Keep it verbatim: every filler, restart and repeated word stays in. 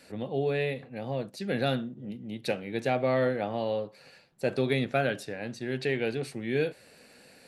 什么 O A，然后基本上你你整一个加班儿然后再多给你发点钱，其实这个就属于